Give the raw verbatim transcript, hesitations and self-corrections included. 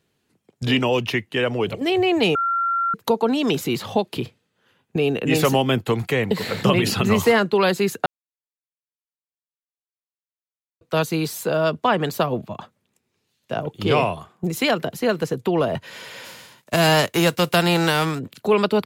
Gino-chickia ja muita. Niin, niin, niin. Koko nimi siis Hoki. Niin, Iso niin, momentum game, kuten Tomi niin, sanoo. Siis sehän tulee siis, ottaa siis äh, paimen sauvaa. Tämä okay. Jaa. Niin sieltä, sieltä se tulee. Äh, ja tota niin, kuulemma